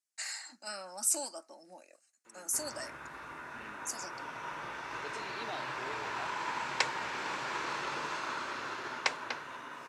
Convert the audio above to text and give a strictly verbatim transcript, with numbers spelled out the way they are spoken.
うん、そうだと思うよ、うん、そうだよ、うん、そうだと思う。別に今